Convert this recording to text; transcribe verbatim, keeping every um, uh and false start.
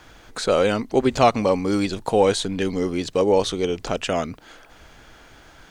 So, you know, we'll be talking about movies, of course, and new movies, but we're also going to touch on